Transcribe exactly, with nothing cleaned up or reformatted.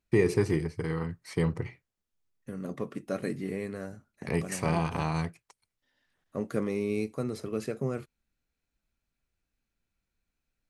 Sí, ese sí, ese va siempre. En una papita rellena, la empanadita. Exacto. Aunque a mí cuando salgo así a comer